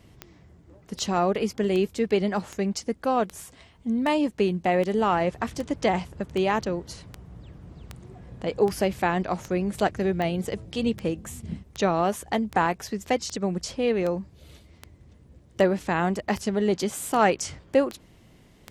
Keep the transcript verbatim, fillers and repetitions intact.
The child is believed to have been an offering to the gods and may have been buried alive after the death of the adult. They also found offerings like the remains of guinea pigs, jars and bags with vegetable material. They were found at a religious site built